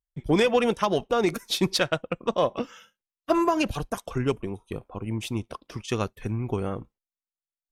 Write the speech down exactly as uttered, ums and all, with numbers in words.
보내버리면 답 없다니까 진짜. 그래서 한 방에 바로 딱 걸려버린 거야. 바로 임신이 딱 둘째가 된 거야.